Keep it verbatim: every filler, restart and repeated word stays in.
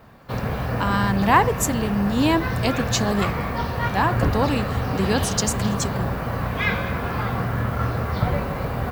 А нравится ли мне этот человек, да, который дает сейчас критику?